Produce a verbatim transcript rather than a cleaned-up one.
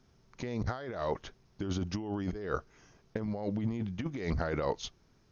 gang hideout, there's a jewelry there. And while we need to do gang hideouts,